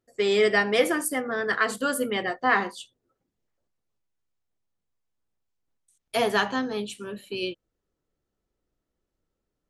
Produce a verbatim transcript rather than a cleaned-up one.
Feira da mesma semana, às duas e meia da tarde? É, exatamente, meu filho.